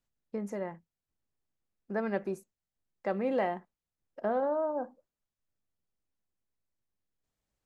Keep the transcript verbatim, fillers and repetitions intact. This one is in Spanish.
¿Quién será? Dame una pista. Camila. Oh,